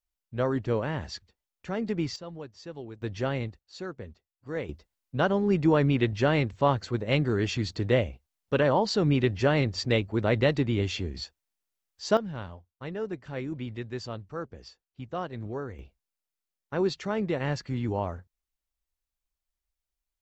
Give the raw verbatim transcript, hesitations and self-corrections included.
Naruto asked, trying to be somewhat civil with the giant. Serpent, great. Not only do I meet a giant fox with anger issues today, but I also meet a giant snake with identity issues. Somehow, I know the Kyuubi did this on purpose, he thought in worry. I was trying to ask who you are.